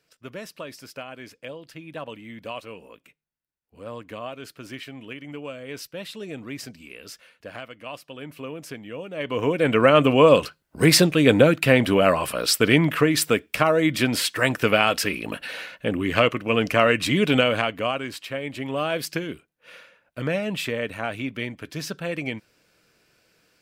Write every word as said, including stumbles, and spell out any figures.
The best place to start is L T W dot org. Well, God is positioned leading the way, especially in recent years, to have a gospel influence in your neighborhood and around the world. Recently, a note came to our office that increased the courage and strength of our team, and we hope it will encourage you to know how God is changing lives too. A man shared how he'd been participating in